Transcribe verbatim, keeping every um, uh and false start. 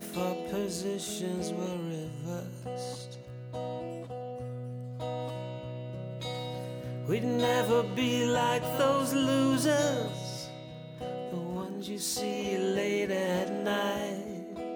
If our positions were reversed, we'd never be like those losers, the ones you see late at night.